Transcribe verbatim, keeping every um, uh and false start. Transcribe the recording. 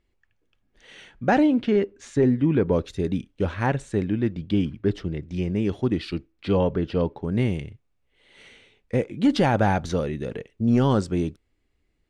برای اینکه سلول باکتری یا هر سلول دیگه‌ای بتونه دی ان ای خودش رو جابجا کنه، یه جعبه ابزاری داره، نیاز به یک